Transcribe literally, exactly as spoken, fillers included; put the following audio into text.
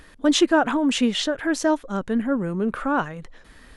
When she got home, she shut herself up in her room and cried.